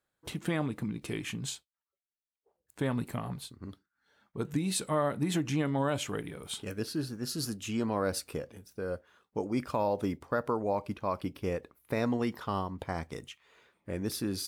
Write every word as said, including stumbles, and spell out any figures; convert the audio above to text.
family communications, family comms. Mm-hmm. But these are these are G M R S radios. Yeah, this is this is the G M R S kit. It's the what we call the Prepper Walkie-Talkie Kit Family Comm package. And this is